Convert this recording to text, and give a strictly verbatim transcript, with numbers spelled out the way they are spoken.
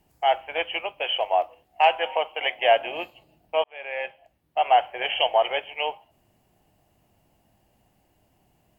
مسیر جنوب به شمال، حد فاصله گدود تا ورس و مسیر شمال به جنوب.